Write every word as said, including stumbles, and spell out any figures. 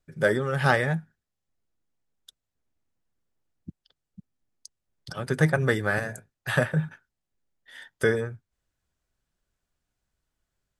Đấy nó hay á. Đó, tôi thích ăn mì mà. tôi